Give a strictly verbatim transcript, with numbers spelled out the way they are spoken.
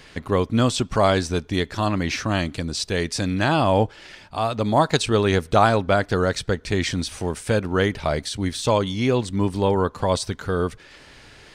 growth. No surprise that the economy shrank in the States. And now uh, the markets really have dialed back their expectations for Fed rate hikes. We saw yields move lower across the curve.